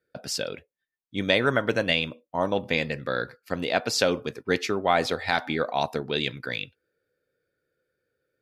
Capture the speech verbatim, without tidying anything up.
episode. You may remember the name Arnold Vandenberg from the episode with Richer, Wiser, Happier author William Green.